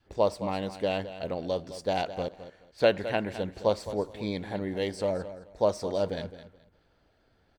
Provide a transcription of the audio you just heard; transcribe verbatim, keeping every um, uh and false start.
plus minus guy. I don't love the stat, but Cedric Henderson plus fourteen, Henry Vassar plus eleven.